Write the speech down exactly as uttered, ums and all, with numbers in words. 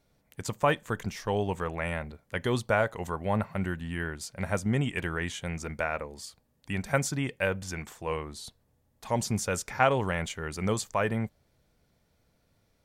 It's a fight for control over land that goes back over one hundred years and has many iterations and battles. The intensity ebbs and flows. Thompson says cattle ranchers and those fighting